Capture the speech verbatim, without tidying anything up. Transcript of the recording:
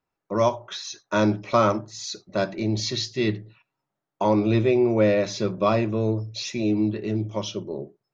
rocks and plants that insisted on living where survival seemed impossible.